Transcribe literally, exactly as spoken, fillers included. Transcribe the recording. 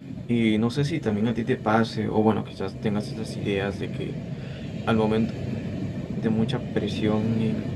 Y no sé si también a ti te pase, o bueno, quizás tengas esas ideas de que al momento de mucha presión en